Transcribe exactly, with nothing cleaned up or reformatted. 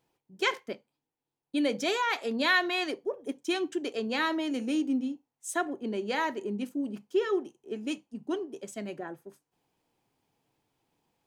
gerte ina jeyaa e nyaameele ɓurɗe teŋtude e nyaameele leydi ndi sabu ina yaada e ndefuuji keewɗi e leƴƴi gonɗi e Sénégal fof